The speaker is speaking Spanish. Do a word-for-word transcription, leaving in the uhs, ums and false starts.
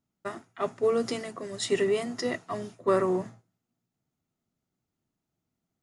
Apolo tiene como sirviente a un cuervo.